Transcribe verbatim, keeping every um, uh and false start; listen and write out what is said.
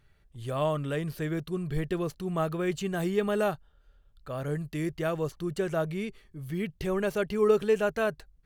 या ऑनलाइन सेवेतून भेटवस्तू मागवायची नाहीये मला, कारण ते त्या वस्तूच्या जागी वीट ठेवण्यासाठी ओळखले जातात.